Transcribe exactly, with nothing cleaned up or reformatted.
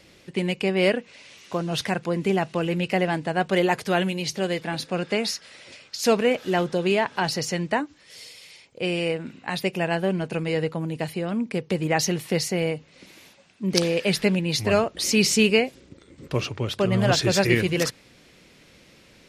Tiene que ver con Óscar Puente y la polémica levantada por el actual ministro de Transportes sobre la autovía A sesenta. Eh, has declarado en otro medio de comunicación que pedirás el cese de este ministro bueno, si sigue por supuesto, poniendo no, las sí, cosas sí. difíciles.